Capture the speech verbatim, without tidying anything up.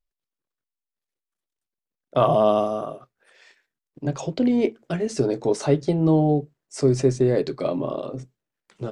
ああ、なんか本当に、あれですよね、こう最近のそういう生成 エーアイ とか、まあ、